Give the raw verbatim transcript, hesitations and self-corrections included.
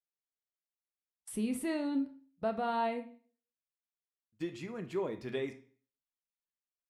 See you soon. Bye-bye. Did you enjoy today's